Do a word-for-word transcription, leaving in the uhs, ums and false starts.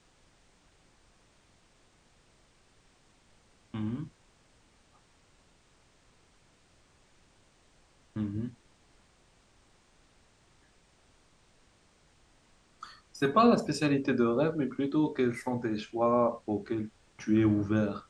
Mhm, mhm. C'est pas la spécialité de rêve, mais plutôt quels sont tes choix auxquels tu es ouvert.